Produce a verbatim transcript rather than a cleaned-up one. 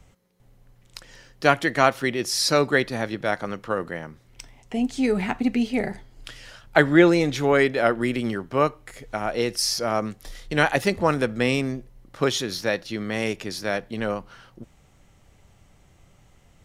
Doctor Gottfried, it's so great to have you back on the program. Thank you. Happy to be here. I really enjoyed uh, reading your book. Uh, it's, um, you know, I think one of the main pushes that you make is that, you know,